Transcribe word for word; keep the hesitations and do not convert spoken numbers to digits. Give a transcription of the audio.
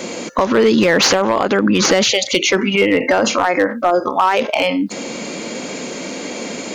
Over the years, several other musicians contributed to Ghost Rider, both live and